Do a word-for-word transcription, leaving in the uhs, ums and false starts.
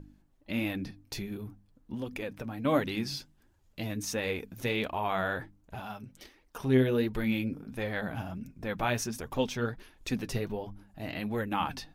and to look at the minorities and say they are um, clearly bringing their um, their biases, their culture to the table, and we're not.